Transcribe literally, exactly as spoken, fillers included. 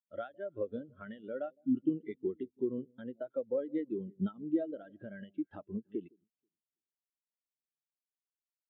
राजा भगन हाणें लडाख परतून एकवटीत करून आनी ताका बळगें दिवन नामग्याल राजघराण्याची थापणूक केली.